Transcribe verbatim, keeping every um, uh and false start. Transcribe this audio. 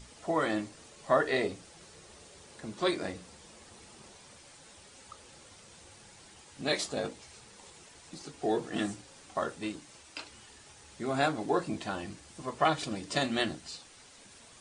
pour in part A completely. Next step is to pour in part B. You will have a working time of approximately ten minutes.